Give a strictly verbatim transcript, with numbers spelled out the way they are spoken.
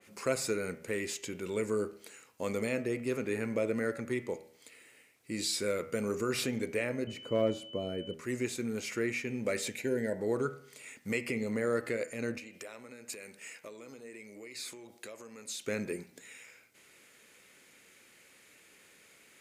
unprecedented pace to deliver on the mandate given to him by the American people. He's uh, been reversing the damage caused by the previous administration by securing our border, making America energy dominant, and eliminating wasteful government spending.